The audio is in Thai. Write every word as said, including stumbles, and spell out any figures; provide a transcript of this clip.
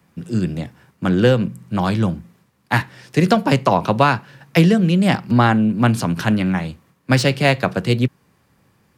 อื่นเนี่ยมันเริ่มน้อยลงอ่ะทีนี้ต้องไปต่อครับว่าไอ้เรื่องนี้เนี่ยมันมันสำคัญยังไงไม่ใช่แค่กับประเทศญี่ปุ่น